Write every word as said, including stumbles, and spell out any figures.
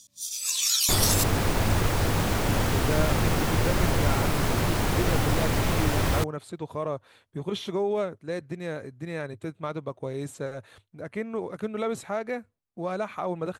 ده بيتدمج يعني، الدنيا كلها فيه او نفسيته خرا. بيخش جوه تلاقي الدنيا الدنيا يعني ابتدت معاه تبقى كويسه، اكنه اكنه لابس حاجه وقلعها اول ما دخل